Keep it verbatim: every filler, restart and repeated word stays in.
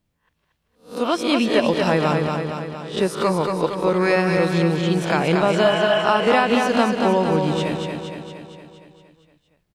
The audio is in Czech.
Co vlastně víte o Tchaj-wanu? Česko ho podporuje, hrozí mu čínská invaze a vyrábí se tam polovodiče.